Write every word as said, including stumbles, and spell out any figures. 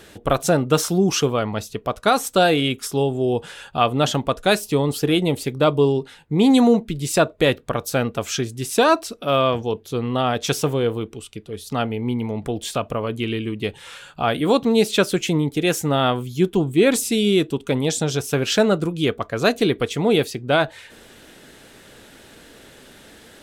процент дослушиваемости подкаста, и, к слову, в нашем подкасте он в среднем всегда был минимум пятьдесят пять процентов шестьдесят процентов вот, на часовые выпуски, то есть с нами минимум полчаса проводили люди. И вот мне сейчас очень интересно в YouTube-версии, тут, конечно же, совершенно другие показатели, почему я всегда...